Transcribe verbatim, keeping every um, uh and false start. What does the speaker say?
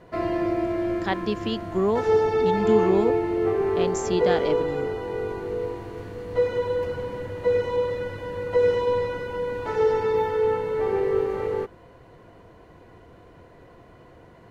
Cardiff Grove, Indu Road and Cedar Avenue.